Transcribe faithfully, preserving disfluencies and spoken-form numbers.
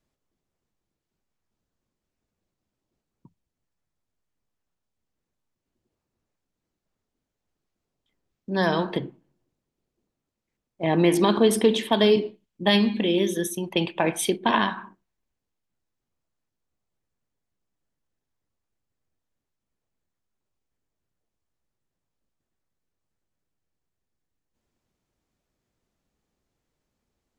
Não, tem- é a mesma coisa que eu te falei da empresa, assim, tem que participar.